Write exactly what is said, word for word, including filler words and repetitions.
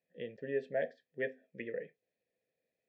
in three ds Max with V-Ray.